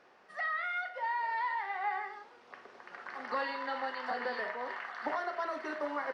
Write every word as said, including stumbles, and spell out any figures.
Ang galing naman ni Mandali ko. Baka napanood ko itong